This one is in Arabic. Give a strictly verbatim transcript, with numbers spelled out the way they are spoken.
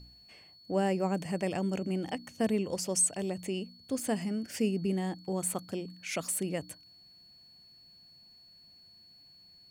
ويعد هذا الأمر من أكثر الأسس التي تساهم في بناء وصقل شخصية